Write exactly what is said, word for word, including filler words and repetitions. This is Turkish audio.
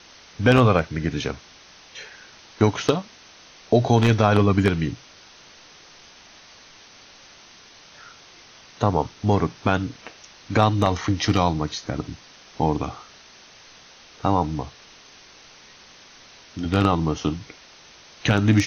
ben olarak mı gideceğim? Yoksa o konuya dahil olabilir miyim? Tamam moruk, ben Gandalf'ın çırağı almak isterdim orada. Tamam mı? Neden almasın? Kendim